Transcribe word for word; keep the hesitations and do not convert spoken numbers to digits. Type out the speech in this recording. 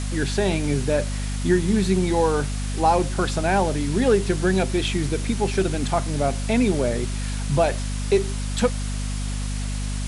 you're saying is that you're using your loud personality really to bring up issues that people should have been talking about anyway, but it took